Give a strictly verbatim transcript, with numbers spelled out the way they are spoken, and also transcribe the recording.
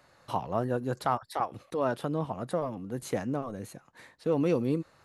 好了，要要账账对，串通好了赚我们的钱呢，我在想，所以我们有明